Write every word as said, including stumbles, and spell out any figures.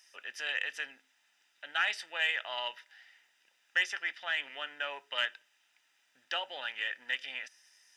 It's a it's a, a nice way of basically playing one note but doubling it and making it